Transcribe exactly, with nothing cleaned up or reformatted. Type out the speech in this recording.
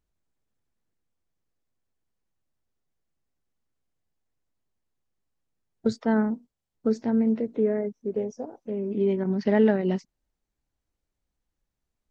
Justa, justamente te iba a decir eso, eh, y digamos era lo de las